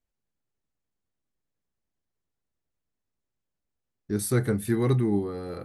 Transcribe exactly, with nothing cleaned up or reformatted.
يسا كان في برضو